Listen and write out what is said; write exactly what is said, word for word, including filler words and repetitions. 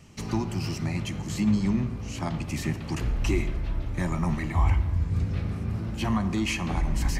Todos os médicos e nenhum sabe dizer por que ela não melhora. Já mandei chamar um sacerdote.